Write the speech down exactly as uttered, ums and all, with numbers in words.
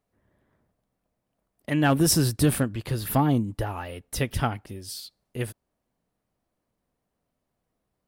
And now this is different because Vine died. TikTok is, if